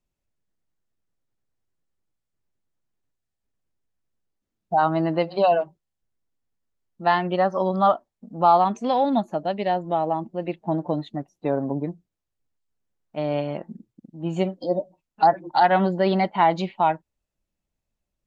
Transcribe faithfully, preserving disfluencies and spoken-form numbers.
Tahmin edebiliyorum. Ben biraz onunla bağlantılı olmasa da biraz bağlantılı bir konu konuşmak istiyorum bugün. Ee, bizim ar- aramızda yine tercih farkı